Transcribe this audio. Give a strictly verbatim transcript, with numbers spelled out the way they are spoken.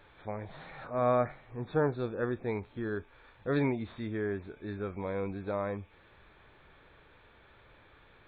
fine. Uh, in terms of everything here, everything that you see here is, is of my own design.